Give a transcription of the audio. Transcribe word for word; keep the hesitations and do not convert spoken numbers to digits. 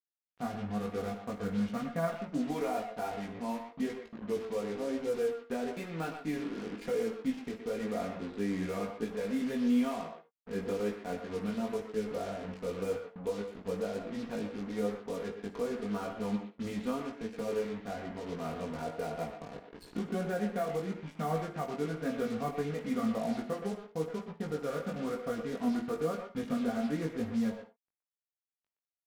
تعلیم ها رو دارن خاطر نشان کرد. عبور از تحریم ها یک دشواری هایی داره. در این مسیر شاید هیچ کشوری به اندازه ایران به دلیل نیاز دارای تجربه نباشه و انشاءالله با استفاده از این تجربیات با اتکای به مردم میزان فشار این تحریم ها به مردم به حد اقل خواهد رسید. دکتر ظریف درباره پیشنهاد تبادل زندانی ها بین ایران و آمریکا گفت پاسخی که وزارت امور خارجه آمریکا داد نشان دهنده ذهنیت